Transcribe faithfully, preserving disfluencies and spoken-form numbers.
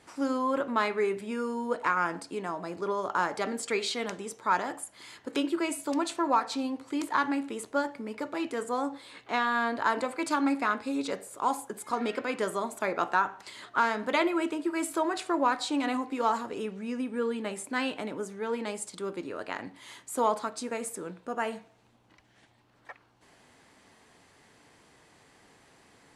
include my review and, you know, my little uh, demonstration of these products. But thank you guys so much for watching. Please add my Facebook, Makeup by Dizzle, and um, don't forget to add my fan page. It's also it's called Makeup by Dizzle. Sorry about that. Um, but anyway, thank you guys so much for watching, and I hope you all have a really, really nice night. And it was really nice to do a video again. So I'll talk to you guys soon. Bye bye.